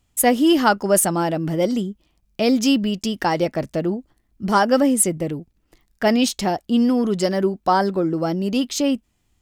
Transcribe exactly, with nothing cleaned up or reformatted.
ಸಹಿ ಹಾಕುವ ಸಮಾರಂಭದಲ್ಲಿ ಎಲ್.ಜಿ.ಬಿ.ಟಿ. ಕಾರ್ಯಕರ್ತರು ಭಾಗವಹಿಸಿದ್ದರು, ಕನಿಷ್ಠ ಇನ್ನೂರು ಜನರು ಪಾಲ್ಗೊಳ್ಳುವ ನಿರೀಕ್ಷೆಯಿತ್ತು.